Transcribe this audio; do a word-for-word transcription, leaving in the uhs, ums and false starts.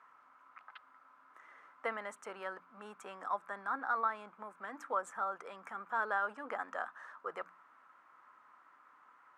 The ministerial meeting of the Non-Aligned Movement was held in Kampala, Uganda, with the